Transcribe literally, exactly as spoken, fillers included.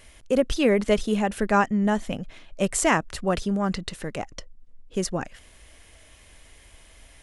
It appeared that he had forgotten nothing except what he wanted to forget, his wife.